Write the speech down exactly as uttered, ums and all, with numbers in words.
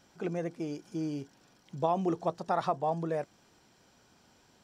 మీదకి ఈ బాంబులు కొత్త తరహా బాంబులు